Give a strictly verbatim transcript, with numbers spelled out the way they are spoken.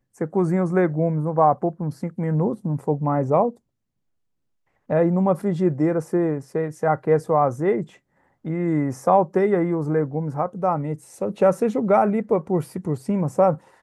Você cozinha os legumes no vapor por uns cinco minutos, num fogo mais alto. Aí numa frigideira você, você, você aquece o azeite e salteia aí os legumes rapidamente. Se saltear, você jogar ali por, por, ci- por cima, sabe?